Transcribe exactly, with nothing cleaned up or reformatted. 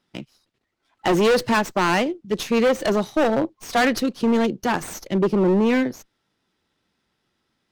As years passed by, the treatise as a whole started to accumulate dust and become a mere